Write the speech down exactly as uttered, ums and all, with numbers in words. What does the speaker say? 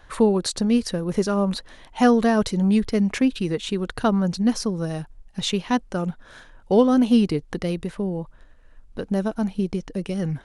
forwards to meet her, with his arms held out in mute entreaty that she would come and nestle there, as she had done, all unheeded the day before, but never unheeded again.